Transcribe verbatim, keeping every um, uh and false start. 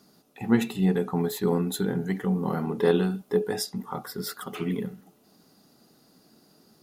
Ich möchte hier der Kommission zu der Entwicklung neuer Modelle der besten Praxis gratulieren.